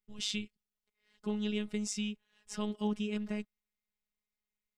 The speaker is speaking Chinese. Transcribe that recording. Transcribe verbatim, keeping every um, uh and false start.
模式。供应链分析，从 O D M 带